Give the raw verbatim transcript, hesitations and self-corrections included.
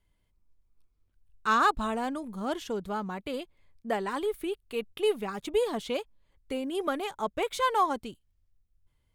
આ ભાડાનું ઘર શોધવા માટે દલાલી ફી કેટલી વાજબી હશે તેની મને અપેક્ષા નહોતી!